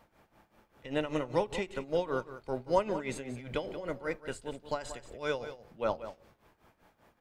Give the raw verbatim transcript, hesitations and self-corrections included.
And then I'm going to rotate the motor for one reason. You don't want to break this little plastic oil well.